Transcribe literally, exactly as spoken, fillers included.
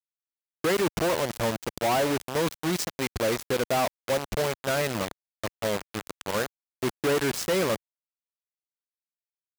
Greater Portland home supply was most recently placed at about one point nine million of homes in support, with Greater Salem